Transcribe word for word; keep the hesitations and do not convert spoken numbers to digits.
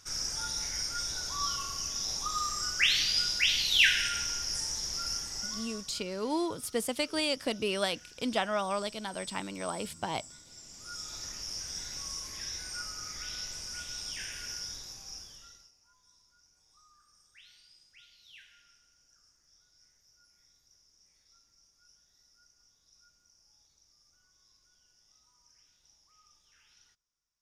You too. Specifically, it could be like in general or like another time in your life, but